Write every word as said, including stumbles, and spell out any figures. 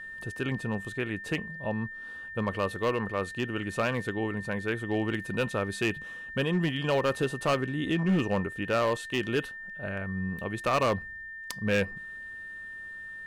tage stilling til nogle forskellige ting om, hvem har klaret sig godt, hvem har klaret sig skidt, hvilke signings er gode, hvilke signings er ikke så gode, hvilke tendenser har vi set. Men inden vi lige når dertil, så tager vi lige en nyhedsrunde, fordi der er også sket lidt. Um, og vi starter med